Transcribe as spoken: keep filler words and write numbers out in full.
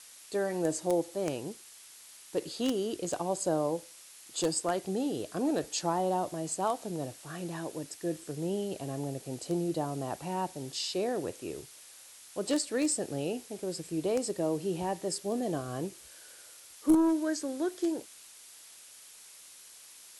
during this whole thing, but he is also just like me. I'm going to try it out myself. I'm going to find out what's good for me, and I'm going to continue down that path and share with you. Well, just recently, I think it was a few days ago, he had this woman on who was looking